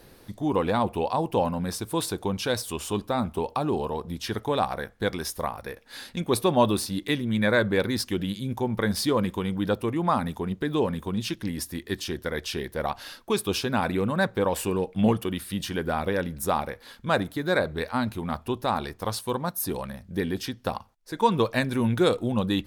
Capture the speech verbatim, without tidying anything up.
Sicuro le auto autonome se fosse concesso soltanto a loro di circolare per le strade. In questo modo si eliminerebbe il rischio di incomprensioni con i guidatori umani, con i pedoni, con i ciclisti, eccetera, eccetera. Questo scenario non è però solo molto difficile da realizzare, ma richiederebbe anche una totale trasformazione delle città. Secondo Andrew Ng, uno dei